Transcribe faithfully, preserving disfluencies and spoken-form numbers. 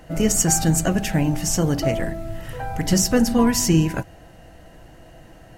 the assistance of a trained facilitator. Participants will receive a